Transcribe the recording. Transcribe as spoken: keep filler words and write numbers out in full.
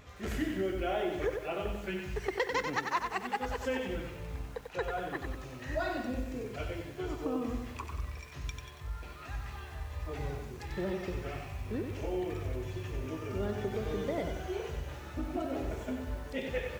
You feel you're dying. I don't think. You just say you're dying. What did you think? I think you just go. You want to, hmm? You want to go to bed?